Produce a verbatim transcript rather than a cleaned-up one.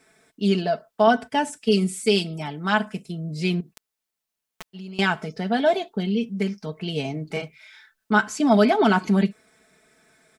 il podcast che insegna il marketing gentile allineato ai tuoi valori e quelli del tuo cliente. Ma Simo, vogliamo un attimo ricordare